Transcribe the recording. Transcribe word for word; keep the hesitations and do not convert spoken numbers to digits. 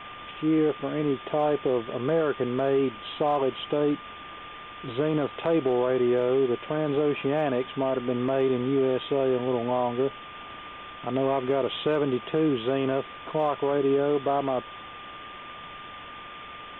here for any type of American-made solid-state Zenith table radio. The Transoceanics might have been made in U S A a little longer. I know I've got a seventy-two Zenith clock radio by my